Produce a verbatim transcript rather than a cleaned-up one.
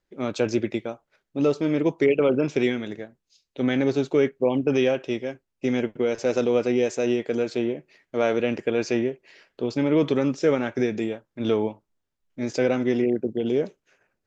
Chat GPT का। मतलब उसमें मेरे को पेड वर्जन फ्री में मिल गया। तो मैंने बस उसको एक प्रॉम्प्ट दिया, ठीक है, कि मेरे को ऐसा ऐसा लोगो चाहिए, ऐसा ये कलर चाहिए, वाइब्रेंट कलर चाहिए। तो उसने मेरे को तुरंत से बना के दे दिया लोगो, इंस्टाग्राम के लिए, यूट्यूब के लिए।